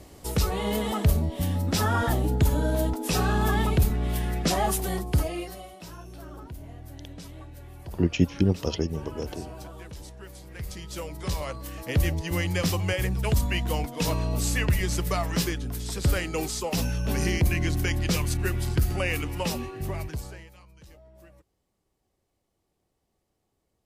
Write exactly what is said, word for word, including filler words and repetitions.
Включить фильм «Последний богатырь». And if you ain't never met him, don't speak on God. I'm serious about religion. This just ain't no song. But here niggas making up scriptures and playing along. You probably saying I'm the hypocrite.